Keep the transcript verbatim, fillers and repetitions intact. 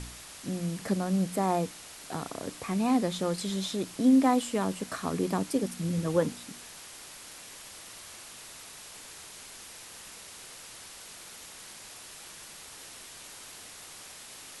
嗯，可能你在呃谈恋爱的时候，其实是应该需要去考虑到这个层面的问题。